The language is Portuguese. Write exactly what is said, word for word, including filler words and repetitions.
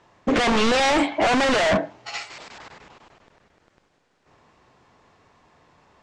Para mim é, é o melhor.